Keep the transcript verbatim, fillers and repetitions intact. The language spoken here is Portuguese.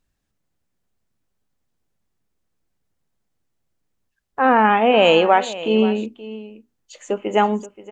Ah, é, eu acho que, acho que se eu fizer um